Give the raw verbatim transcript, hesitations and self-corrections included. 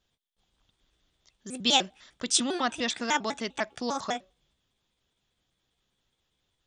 Сбер, почему матрешка работает так плохо?